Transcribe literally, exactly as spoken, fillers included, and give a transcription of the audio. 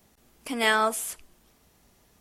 canals